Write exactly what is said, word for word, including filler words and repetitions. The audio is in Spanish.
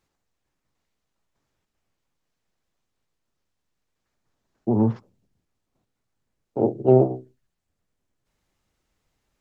Ujú. Uh, uh.